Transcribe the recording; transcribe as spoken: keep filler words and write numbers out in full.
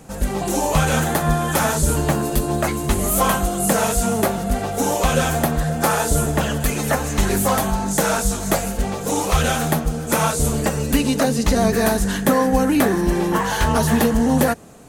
Biggie does the jaggers, don't worry, oh, as we dey move.